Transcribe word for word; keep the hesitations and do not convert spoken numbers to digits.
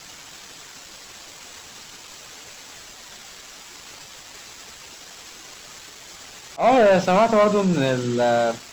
اه سمعت برضه ان ال